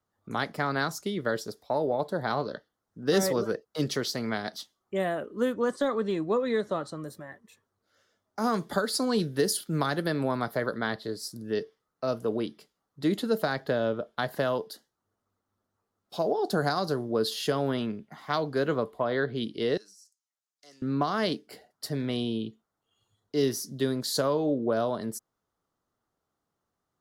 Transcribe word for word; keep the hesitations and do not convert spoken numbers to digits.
Mike Kalinowski versus Paul Walter Hauser. This right, was an interesting match. Yeah, Luke, let's start with you. What were your thoughts on this match? Um, personally, this might have been one of my favorite matches that, of the week, due to the fact of I felt Paul Walter Hauser was showing how good of a player he is, and Mike, to me, is doing so well in